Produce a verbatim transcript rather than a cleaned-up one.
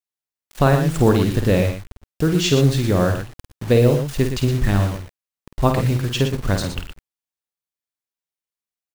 five forty a day, thirty shillings a yard, veil fifteen pound, pocket handkerchief a present.